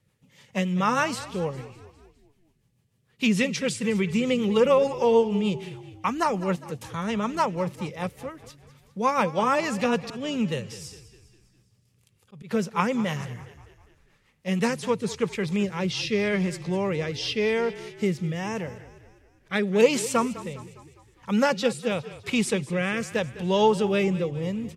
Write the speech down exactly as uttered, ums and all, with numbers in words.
and my story. He's interested in redeeming little old me. I'm not worth the time. I'm not worth the effort. Why? Why is God doing this? Because I matter. And that's what the scriptures mean. I share his glory. I share his matter. I weigh something. I'm not just a piece of grass that blows away in the wind.